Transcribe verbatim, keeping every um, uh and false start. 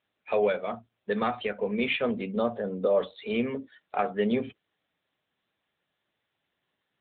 However, the Mafia Commission did not endorse him as the new